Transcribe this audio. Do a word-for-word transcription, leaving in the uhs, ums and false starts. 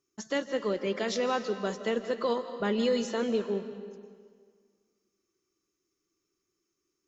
Aztertzeko eta ikasle batzuk baztertzeko balio izan digu.